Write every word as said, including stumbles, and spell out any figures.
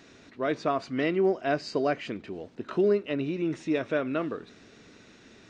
Writesoft's Manual S selection tool, the cooling and heating C F M numbers,